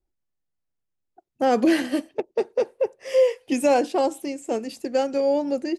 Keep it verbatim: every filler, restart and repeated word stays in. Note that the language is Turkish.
Ha, bu güzel, şanslı insan. İşte ben de o olmadığı